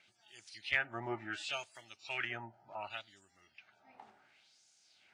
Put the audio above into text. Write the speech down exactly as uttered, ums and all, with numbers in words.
if you can't remove yourself from the podium, I'll have you removed.